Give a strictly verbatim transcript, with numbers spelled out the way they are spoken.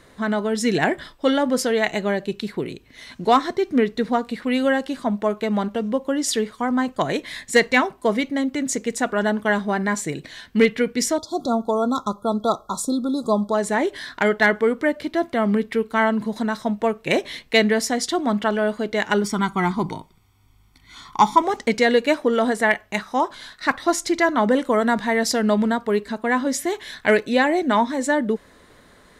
মহানগৰ জিলাৰ ষোল্ল বছৰীয়া এগৰাকী কিশোৰী গুৱাহাটীত মৃত্যু হোৱা কিশোৰীগৰাকী সম্পৰ্কে মন্তব্য কৰি শ্ৰী শৰ্মাই কয় যে তেওঁ কোভিড নাইনটিন চিকিৎসা প্ৰদান কৰা হোৱা নাছিল মৃত্যুৰ পিছতহে তেওঁ কৰোনা আক্ৰান্ত আছিল বুলি গম পোৱা যায় আৰু তাৰ পৰিপ্ৰেক্ষিতত তেওঁৰ মৃত্যুৰ কাৰণ ঘোষণা সম্পৰ্কে কেন্দ্ৰীয় স্বাস্থ্য মন্ত্ৰালয়ৰ সৈতে আলোচনা কৰা হ'ব অসমত এতিয়ালৈকে ষোল্ল হাজাৰ এশ সাতষষ্ঠিটা নবেল কৰোনা ভাইৰাছৰ নমুনা পৰীক্ষা কৰা হৈছে আৰু ইয়াৰে ন হাজাৰ